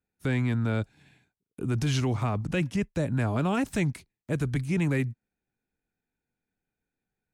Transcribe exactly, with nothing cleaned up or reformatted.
thing and the the digital hub. They get that now. And I think at the beginning they